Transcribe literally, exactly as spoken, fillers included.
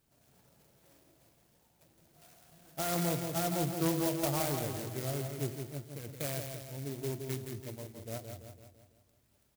I almost, I almost drove off the highway, you know, it's just, it's fantastic, only little kids can come up with that.